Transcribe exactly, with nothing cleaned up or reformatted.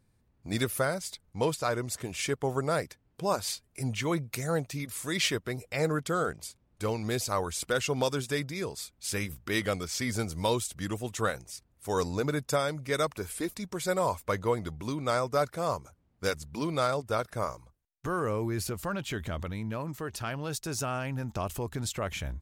Need it fast? Most items can ship overnight. Plus, enjoy guaranteed free shipping and returns. Don't miss our special Mother's Day deals. Save big on the season's most beautiful trends. For a limited time, get up to fifty percent off by going to Blue Nile dot com. That's Blue Nile dot com. Burrow is a furniture company known for timeless design and thoughtful construction.